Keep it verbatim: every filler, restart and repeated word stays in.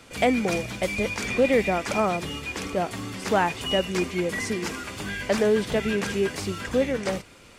and more at twitter.com slash WGXC. And those W G X C Twitter